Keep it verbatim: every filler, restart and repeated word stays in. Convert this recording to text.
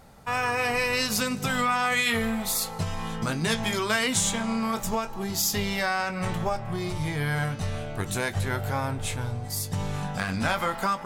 Eyes and through our ears, manipulation with what we see and what we hear. Protect your conscience and never compromise.